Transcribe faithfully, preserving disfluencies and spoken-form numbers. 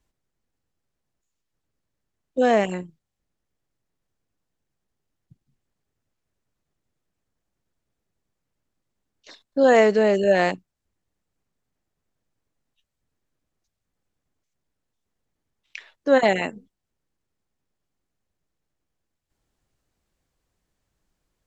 对，对对对，对，